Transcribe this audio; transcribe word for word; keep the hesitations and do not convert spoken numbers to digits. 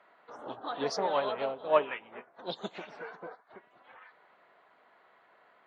耶穌愛你啊，愛你嘅。